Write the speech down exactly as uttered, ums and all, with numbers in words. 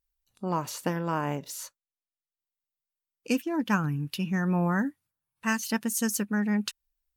lost their lives. If you're dying to hear more past episodes of Murder and